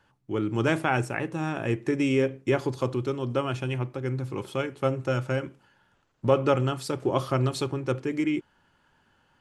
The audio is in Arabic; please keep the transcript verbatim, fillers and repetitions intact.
والمدافع ساعتها هيبتدي ي- ياخد خطوتين قدام عشان يحطك انت في الاوفسايد، فانت فاهم، بدر نفسك واخر نفسك وانت بتجري.